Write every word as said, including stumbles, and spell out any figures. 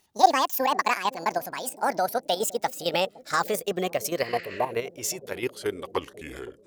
یہ روایت سورہ بقرہ آیت نمبر دو سو بائیس اور دو سو تیئیس کی تفسیر میں حافظ ابن کثیر رحمۃ اللہ نے اسی طریق سے نقل کی ہے۔